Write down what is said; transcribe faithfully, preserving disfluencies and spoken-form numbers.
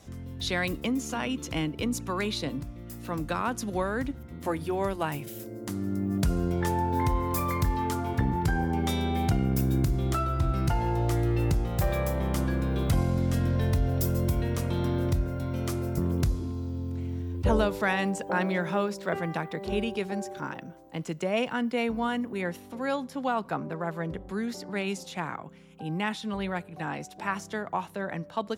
sharing insight and inspiration from God's Word for your life. Hello, friends. I'm your host, Reverend Doctor Katie Givens-Keim, and today on day one, we are thrilled to welcome the Reverend Bruce Reyes-Chow, a nationally recognized pastor, author, and public